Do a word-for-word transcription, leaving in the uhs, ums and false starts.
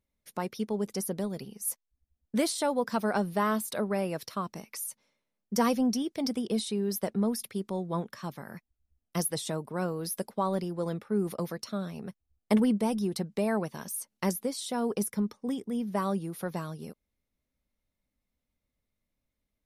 by people with disabilities. This show will cover a vast array of topics, diving deep into the issues that most people won't cover. As the show grows, the quality will improve over time, and we beg you to bear with us, as this show is completely value for value.